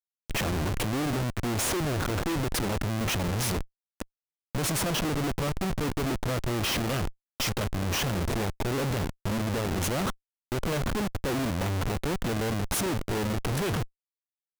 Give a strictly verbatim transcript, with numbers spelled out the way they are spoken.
שאנו מכירים גם פרסום ההכרחי בצורת הממשל הזו. בסיסה של הדמוקרטיה היא דמוקרטיה ישירה, שיטת ממשל לפיה כל אדם המוגדר אזרח יכול להכיל פעיל בהחלטות ללא נציג או מתווך.